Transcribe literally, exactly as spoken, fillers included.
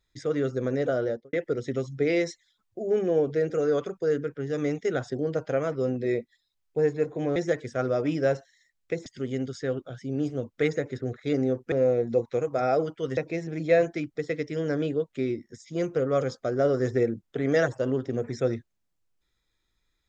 episodios de manera aleatoria, pero si los ves uno dentro de otro, puedes ver precisamente la segunda trama donde puedes ver cómo es la que salva vidas, pese a destruyéndose a a sí mismo, pese a que es un genio, pe- el doctor va a auto, pese a que es brillante y pese a que tiene un amigo que siempre lo ha respaldado desde el primer hasta el último episodio.